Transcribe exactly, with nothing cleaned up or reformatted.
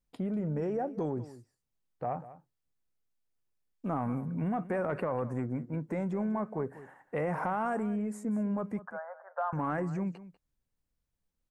quilo e meio a dois, tá? Não, uma pedra. Aqui, ó, Rodrigo, entende uma coisa. É raríssimo uma picanha que dá mais de um quilo.